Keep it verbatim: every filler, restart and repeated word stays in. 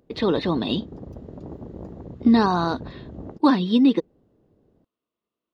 皱了皱眉。那万一那个